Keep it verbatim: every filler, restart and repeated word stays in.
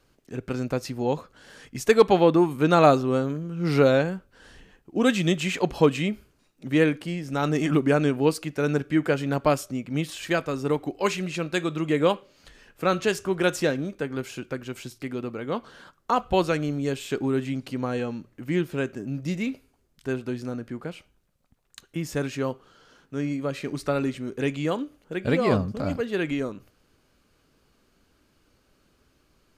reprezentacji Włoch. I z tego powodu wynalazłem, że urodziny dziś obchodzi wielki, znany i lubiany włoski trener, piłkarz i napastnik, mistrz świata z roku osiemdziesiątego drugiego, Francesco Graziani, także wszystkiego dobrego. A poza nim jeszcze urodzinki mają Wilfred Ndidi, też dość znany piłkarz, i Sergio, no i właśnie ustaliliśmy Region. Region, Region no tak. Niech będzie Region.